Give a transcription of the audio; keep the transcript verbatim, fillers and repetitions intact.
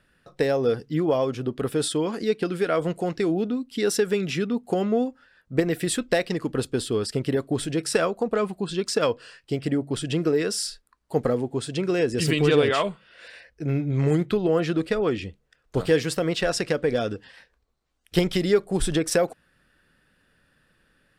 a tela e o áudio do professor, e aquilo virava um conteúdo que ia ser vendido como benefício técnico para as pessoas. Quem queria curso de Excel, comprava o curso de Excel. Quem queria o curso de inglês, comprava o curso de inglês. E, assim, e vendia legal? Muito longe do que é hoje. Porque ah. é justamente essa que é a pegada. Quem queria curso de Excel...